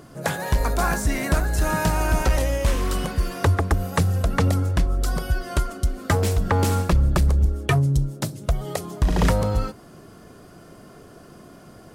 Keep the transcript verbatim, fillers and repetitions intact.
I pass it all the time.